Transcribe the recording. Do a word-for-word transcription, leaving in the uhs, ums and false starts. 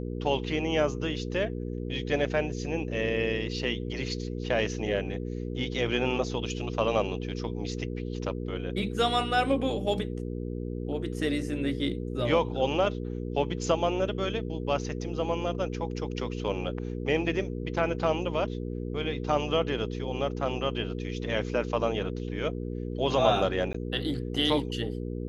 Tolkien'in yazdığı işte Yüzüklerin Efendisi'nin ee, şey giriş hikayesini yani ilk evrenin nasıl oluştuğunu falan anlatıyor. Çok mistik bir kitap böyle. İlk zamanlar mı bu Hobbit Hobbit serisindeki zamanlar? Yok, onlar Hobbit zamanları böyle bu bahsettiğim zamanlardan çok çok çok sonra. Benim dediğim bir tane tanrı var. Böyle tanrılar yaratıyor. Onlar tanrılar yaratıyor. İşte elfler falan yaratılıyor. O zamanlar ha, yani. İlk değil çok... şey.